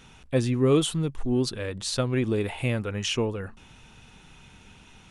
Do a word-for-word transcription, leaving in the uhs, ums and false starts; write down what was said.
As he rose from the pool's edge, somebody laid a hand on his shoulder.